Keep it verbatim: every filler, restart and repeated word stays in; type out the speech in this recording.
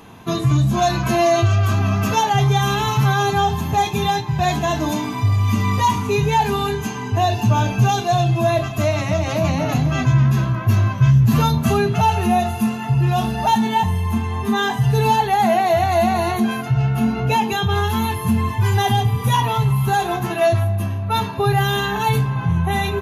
Con su suerte, para llanos de gran pecado, decidieron el parto de muerte. Son culpables los padres más crueles, que jamás merecieron ser hombres, van por ahí